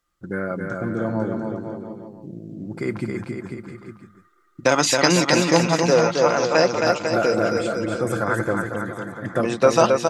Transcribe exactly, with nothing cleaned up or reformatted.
ده ده كان دراما و- وكئيب جدا. ده بس كان كان في حد. انا فاكر لا لا، مش مش قصدك على حاجه تانية. انت مش ده صح؟